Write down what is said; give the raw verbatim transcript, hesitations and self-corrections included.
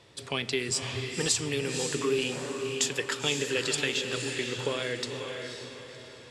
His point is, Minister Noonan won't agree to the kind of legislation that would be required